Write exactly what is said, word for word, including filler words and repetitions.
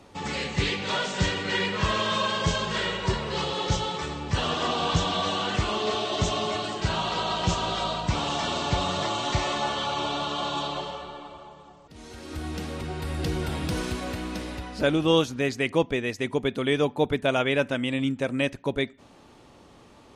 Saludos desde COPE, desde COPE Toledo, COPE Talavera, también en internet, COPE...